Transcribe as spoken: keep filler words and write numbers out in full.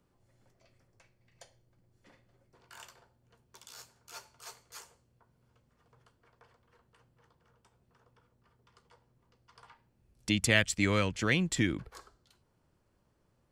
Detach the oil drain tube.